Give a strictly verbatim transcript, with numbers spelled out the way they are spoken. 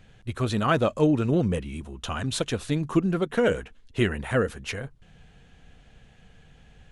because in either olden or medieval times such a thing couldn't have occurred here in Herefordshire.